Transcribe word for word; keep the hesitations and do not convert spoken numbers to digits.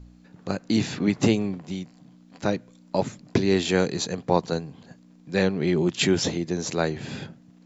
But if we think the type of pleasure is important, then we would choose Hayden's life.